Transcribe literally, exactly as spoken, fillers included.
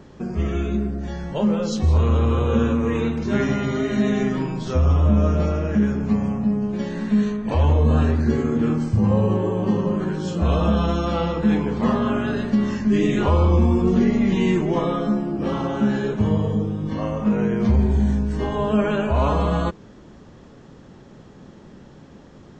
Or a spring Zion, all I could afford is loving heart, the only one my own, my own. For